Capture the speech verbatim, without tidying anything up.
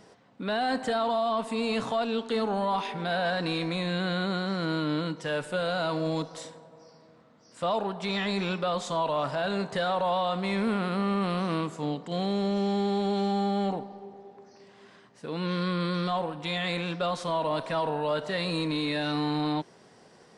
ما ترى في خلق الرحمن من تفاوت فارجع البصر هل ترى من فطور ثم ارجع البصر كرتين ينقلب